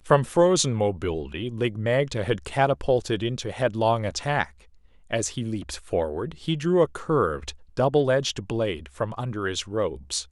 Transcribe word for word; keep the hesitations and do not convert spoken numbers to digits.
From frozen mobility, Lig-Magte had catapulted into headlong attack. As he leaped forward, he drew a curved, double-edged blade from under his robes.